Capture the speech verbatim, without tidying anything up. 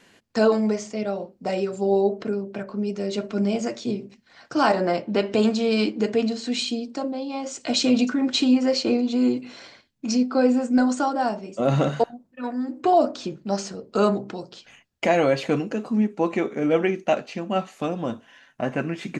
tão besterol. Daí eu vou pro, pra comida japonesa que, claro, né? Depende, depende do sushi, também é, é cheio de cream cheese, é cheio de, de coisas não saudáveis. Aham. Pra um poke. Nossa, eu amo poke. Cara, eu acho que eu nunca comi poke. Eu, eu lembro que ta- tinha uma fama, até no TikTok.